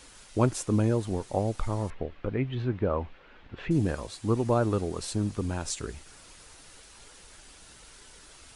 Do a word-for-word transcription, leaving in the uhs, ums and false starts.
Once the males were all-powerful, but ages ago, the females, little by little, assumed the mastery.